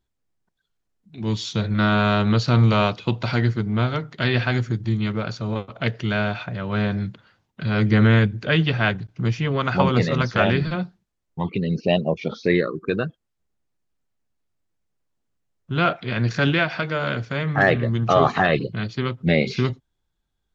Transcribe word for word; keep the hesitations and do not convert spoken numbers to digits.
بص، احنا مثلا لا تحط حاجة في دماغك، أي حاجة في الدنيا بقى، سواء أكلة، حيوان، آه، جماد، أي حاجة ماشي، وأنا أحاول ممكن أسألك انسان. عليها. ممكن انسان او شخصيه او كده. لا يعني خليها حاجة، فاهم؟ حاجه اه بنشوفها حاجه. يعني، سيبك ماشي. سيبك.